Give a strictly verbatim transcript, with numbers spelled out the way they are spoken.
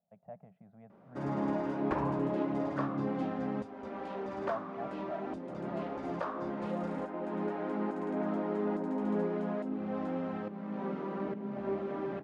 Like tech issues, we had three.